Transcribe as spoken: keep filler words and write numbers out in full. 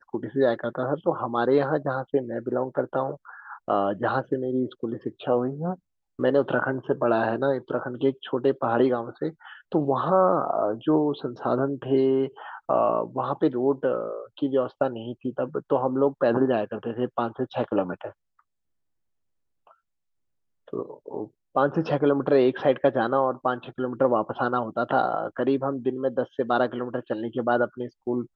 Scooty से जाया करता था। तो हमारे यहाँ जहाँ से मैं बिलोंग करता हूँ, अ, जहाँ से मेरी स्कूली शिक्षा हुई है, मैंने उत्तराखंड से पढ़ा है ना, उत्तराखंड के एक छोटे पहाड़ी गांव से। तो वहाँ अ, जो संसाधन थे, अ, वहाँ पे रोड अ, की व्यवस्था नहीं थी तब, तो हम लोग पैदल जाया करते थे पाँच से छह किलोमीटर। तो पाँच से छह किलोमीटर एक साइड का जाना और पाँच छह किलोमीटर वापस आना होता था। करीब हम दिन में दस से बारह किलोमीटर चलने के बाद अपने स्कूल